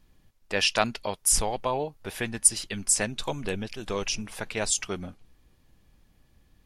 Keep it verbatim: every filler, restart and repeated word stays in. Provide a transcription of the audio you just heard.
Der Standort Zorbau befindet sich im Zentrum der mitteldeutschen Verkehrsströme.